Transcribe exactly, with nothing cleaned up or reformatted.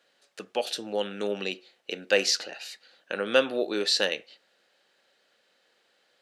the bottom one normally in bass clef. And remember what we were saying.